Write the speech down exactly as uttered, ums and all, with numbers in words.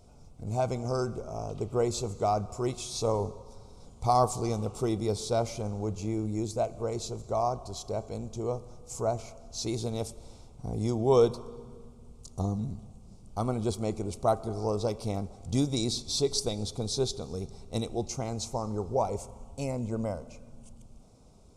And having heard uh, the grace of God preached so powerfully in the previous session, would you use that grace of God to step into a fresh season? If uh, you would, um, I'm going to just make it as practical as I can. Do these six things consistently, and it will transform your life and your marriage.